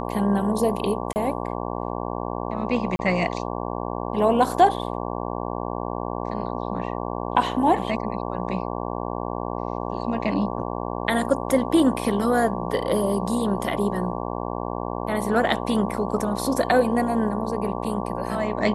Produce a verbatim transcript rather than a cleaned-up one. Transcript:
كان نموذج ايه بتاعك؟ كان به بيتهيألي. اللي هو الاخضر. كان أحمر. احمر. ده كان أحمر به. الأحمر كان إيه؟ انا كنت البينك اللي هو د- آه، جيم تقريبا. كانت الورقة بينك وكنت مبسوطة قوي ان انا النموذج البينك اه ده. يبقى